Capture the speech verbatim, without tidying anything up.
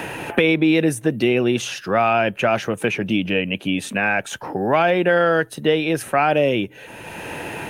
Baby, it is the Daily Stripe. Joshua Fisher, D J, Nikki Snacks, Kreider. Today is Friday,